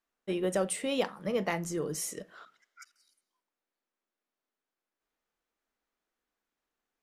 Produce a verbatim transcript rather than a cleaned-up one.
一个叫缺氧那个单机游戏。